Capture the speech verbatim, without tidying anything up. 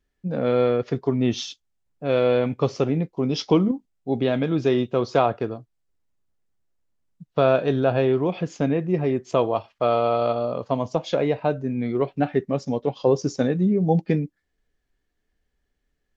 آه، في الكورنيش. آه، مكسرين الكورنيش كله وبيعملوا زي توسعة كده. فاللي هيروح السنة دي هيتسوح ف... فما انصحش أي حد إنه يروح ناحية مرسى مطروح خلاص السنة دي. ممكن